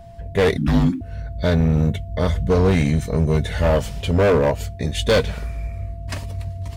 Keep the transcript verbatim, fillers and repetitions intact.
get it done, and I believe I'm going to have tomorrow off instead.